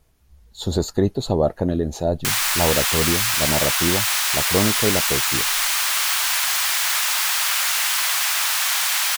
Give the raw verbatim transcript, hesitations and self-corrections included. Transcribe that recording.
Sus escritos abarcan el ensayo, la oratoria, la narrativa, la crónica y la poesía.